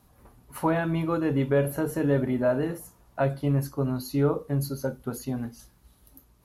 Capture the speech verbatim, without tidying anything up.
Fue amigo de diversas celebridades a quienes conoció en sus actuaciones.